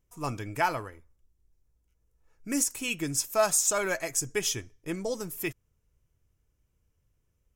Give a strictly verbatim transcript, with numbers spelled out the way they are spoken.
London Gallery. Miss Keegan's first solo exhibition in more than fifty